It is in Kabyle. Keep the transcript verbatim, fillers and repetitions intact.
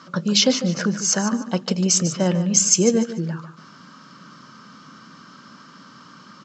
Aqdic-as n tuddsa akked yisnfaren-is sya d afella.